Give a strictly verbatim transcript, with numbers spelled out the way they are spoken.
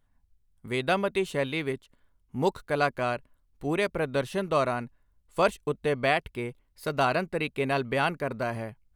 ਵੇਦਾਮਤੀ ਸ਼ੈਲੀ ਵਿੱਚ, ਮੁੱਖ ਕਲਾਕਾਰ ਪੂਰੇ ਪ੍ਰਦਰਸ਼ਨ ਦੌਰਾਨ ਫਰਸ਼ ਉੱਤੇ ਬੈਠ ਕੇ ਸਧਾਰਨ ਤਰੀਕੇ ਨਾਲ ਬਿਆਨ ਕਰਦਾ ਹੈ।